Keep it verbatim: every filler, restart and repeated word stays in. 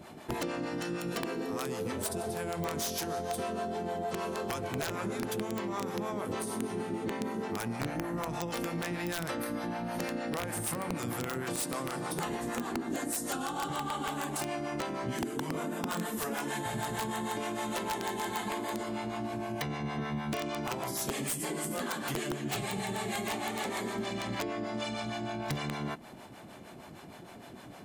I used to tear my shirt, but now you tore my heart. I knew you were a Hulkamaniac right from the very start. Right from the start, you were my friend. I'll see you again.